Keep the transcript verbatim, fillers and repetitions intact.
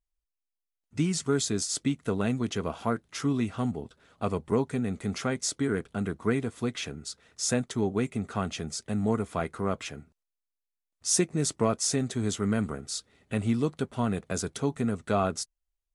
These verses speak the language of a heart truly humbled, of a broken and contrite spirit under great afflictions, sent to awaken conscience and mortify corruption. Sickness brought sin to his remembrance, and he looked upon it as a token of God's